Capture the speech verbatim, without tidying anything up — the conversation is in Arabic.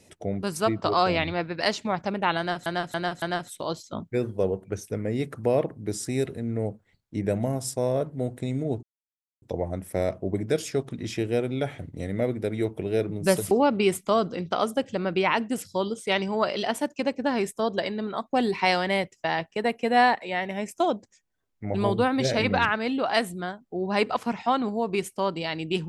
تكون بالظبط، بسيطة اه يعني وثانية. ما بيبقاش معتمد على نفس نفس نفس نفسه اصلا. بالضبط، بس لما يكبر بصير انه اذا ما صاد ممكن يموت طبعا. ف وبقدرش ياكل اشي غير اللحم، يعني ما بقدر ياكل غير من بس الصيد. هو بيصطاد، انت قصدك لما بيعجز خالص؟ يعني هو الاسد كده كده هيصطاد لان من اقوى الحيوانات، فكده كده يعني هيصطاد. ما هو مش الموضوع مش هيبقى دائما. عامل له ازمة، وهيبقى فرحان وهو بيصطاد، يعني دي